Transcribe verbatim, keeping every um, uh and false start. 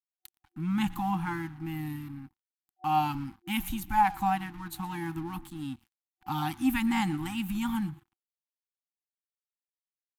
Mecole Hardman. Um, if he's back, Clyde Edwards-Helaire, the rookie. Uh, even then, Le'Veon